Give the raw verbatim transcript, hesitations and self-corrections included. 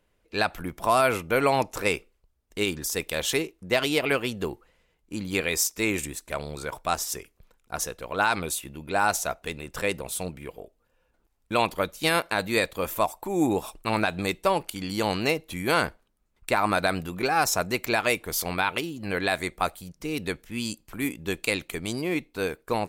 la plus proche de l'entrée, et il s'est caché derrière le rideau. Il y est resté jusqu'à onze heures passées. À cette heure-là, M. Douglas a pénétré dans son bureau. L'entretien a dû être fort court, en admettant qu'il y en ait eu un, car Mme Douglas a déclaré que son mari ne l'avait pas quitté depuis plus de quelques minutes quand